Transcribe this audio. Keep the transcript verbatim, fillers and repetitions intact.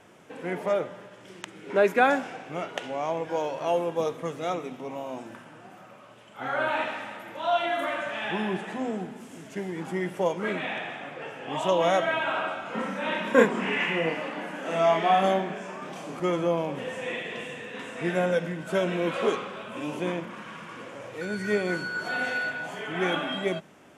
Three four. Nice guy? Not, well, I don't know about, I don't know about his personality, but um. All right. Follow your right hand. He was cool until, until he fought me. We saw what happened. so, uh, I'm out him because um, he don't let people tell him no quit. You know what I'm saying? In this game, you get, you get